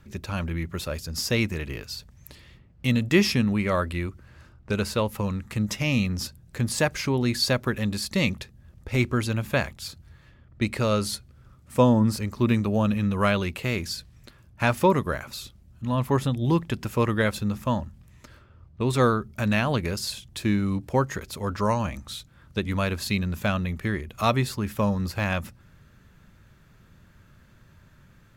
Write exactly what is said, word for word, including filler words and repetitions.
the time to be precise and say that it is. In addition, we argue that a cell phone contains conceptually separate and distinct papers and effects, because phones, including the one in the Riley case, have photographs, and law enforcement looked at the photographs in the phone. Those are analogous to portraits or drawings that you might have seen in the founding period. Obviously, phones have